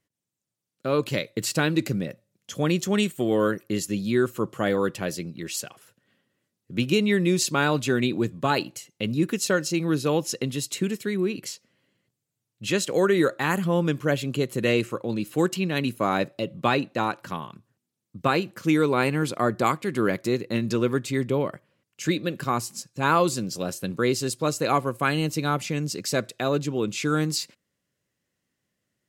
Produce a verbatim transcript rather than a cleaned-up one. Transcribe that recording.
Okay, it's time to commit. twenty twenty-four is the year for prioritizing yourself. Begin your new smile journey with Byte, and you could start seeing results in just two to three weeks. Just order your at-home impression kit today for only fourteen ninety-five at byte dot com. Byte clear liners are doctor-directed and delivered to your door. Treatment costs thousands less than braces, plus they offer financing options, accept eligible insurance.